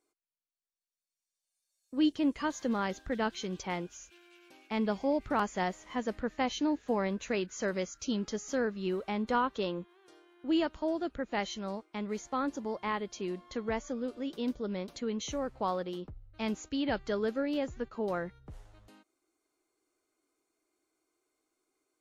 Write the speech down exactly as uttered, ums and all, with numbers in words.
We can customize production tents. And the whole process has a professional foreign trade service team to serve you and docking. We uphold a professional and responsible attitude to resolutely implement to ensure quality and speed up delivery as the core.